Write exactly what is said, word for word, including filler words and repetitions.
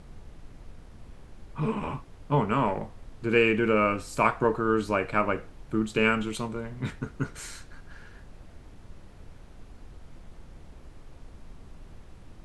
Oh no. Do they do the stockbrokers like have like food stamps or something?